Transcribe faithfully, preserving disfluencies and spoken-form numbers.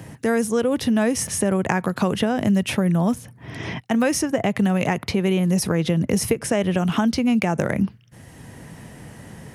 There is little to no settled agriculture in the true north, and most of the economic activity in this region is fixated on hunting and gathering.